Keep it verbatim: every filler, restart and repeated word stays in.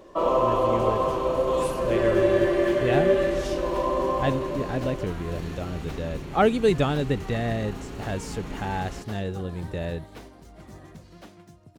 I'd, yeah, I'd like to review that in Dawn of the Dead. Arguably, Dawn of the Dead has surpassed Night of the Living Dead